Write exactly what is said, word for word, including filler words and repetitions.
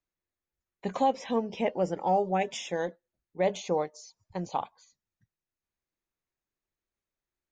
The club's home kit was an all-white shirt, red shorts and socks.